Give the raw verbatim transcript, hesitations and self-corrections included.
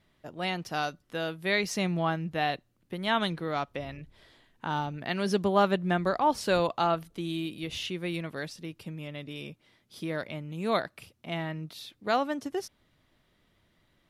Atlanta, the very same one that Binyamin grew up in, um, and was a beloved member also of the Yeshiva University community here in New York. And relevant to this,